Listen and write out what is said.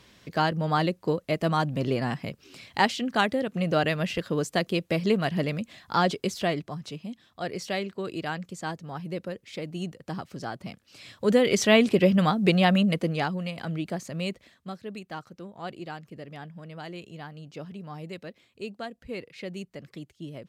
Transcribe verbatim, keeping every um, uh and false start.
Car ममालिक को एतमाद में लेना है। एश्टन कार्टर अपने दौरे मशरिक़ वस्ता के पहले मरहले में आज इसराइल पहुंचे हैं और इसराइल को ईरान के साथ मुआहदे पर शदीद तहफ़्फ़ुज़ात हैं। उधर इसराइल के रहनुमा बिन्यामीन नेतन्याहू ने अमरीका समेत मग़रबी ताकतों और ईरान के दरमियान होने वाले ईरानी जौहरी मुआहदे पर एक बार फिर शदीद तनक़ीद की है।